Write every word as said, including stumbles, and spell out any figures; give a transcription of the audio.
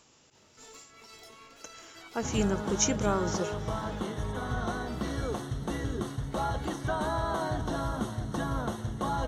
афина включи браузер